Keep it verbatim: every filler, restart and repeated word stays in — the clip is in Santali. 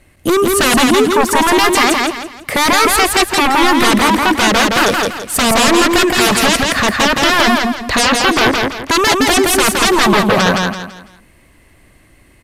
इन सार्वजनिक घोषणाचा खरा सशस्त्र गाभात पारोत सैन्यात्मक आझाद खातापण थाळपण तमन जन साथा मानवा